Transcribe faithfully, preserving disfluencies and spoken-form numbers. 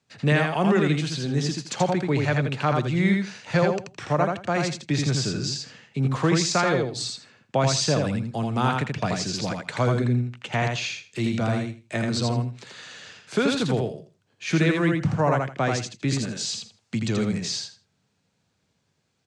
Now, I'm really interested in this. It's a topic we haven't covered. You help product-based businesses increase sales by selling on marketplaces like Kogan, Catch, eBay, Amazon. First of all, should every product-based business be doing this?